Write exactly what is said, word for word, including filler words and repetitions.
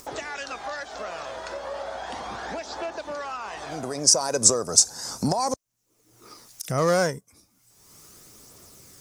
Down in the first round. Withstood the barrage. Ringside observers. Marvel. All right.